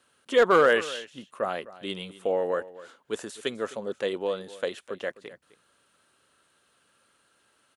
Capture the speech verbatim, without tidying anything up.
"Gibberish!" he cried, leaning forward, with his fingers on the table and his face projecting.